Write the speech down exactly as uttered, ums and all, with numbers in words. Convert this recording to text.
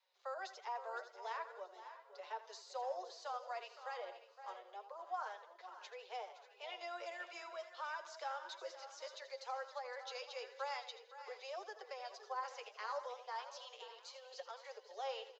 First ever black woman to have the sole songwriting credit on a number one country hit. In a new interview with Pod Scum, Twisted Sister guitar player J J French revealed that the band's classic album nineteen eighty-two's Under the Blade